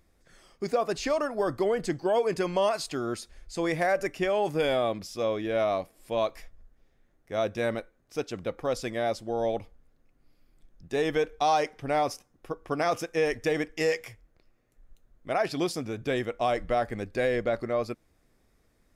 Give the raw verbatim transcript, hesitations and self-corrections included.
who thought the children were going to grow into monsters, so he had to kill them. So yeah, fuck. God damn it. Such a depressing ass world. David Icke, pronounced pr pronounce it Ick. David Icke. Man, I used to listen to David Icke back in the day, back when I was a